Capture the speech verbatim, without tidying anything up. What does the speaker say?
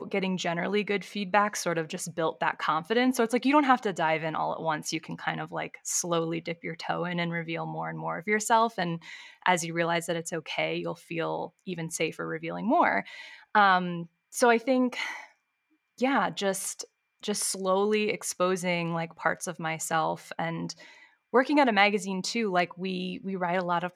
getting generally good feedback sort of just built that confidence. So it's like you don't have to dive in all at once. You can kind of like slowly dip your toe in and reveal more and more of yourself. And as you realize that it's okay, you'll feel even safer revealing more. Um, so I think, yeah, just just slowly exposing like parts of myself. And working at a magazine too, like we we write a lot of